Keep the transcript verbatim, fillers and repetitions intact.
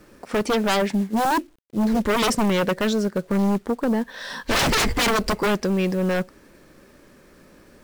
какво ти е важно? Но по-лесно ми е да кажа за какво не ми пука, да. Първото, което ми идва на